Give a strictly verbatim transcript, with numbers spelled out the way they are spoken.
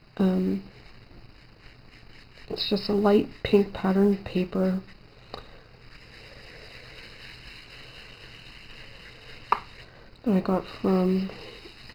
Um, it's just a light pink pattern paper. That I got from